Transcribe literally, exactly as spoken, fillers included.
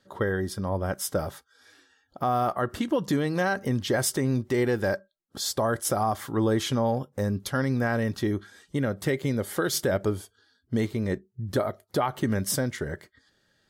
queries and all that stuff. Uh, are people doing that, ingesting data that starts off relational and turning that into, you know, taking the first step of making it doc- document centric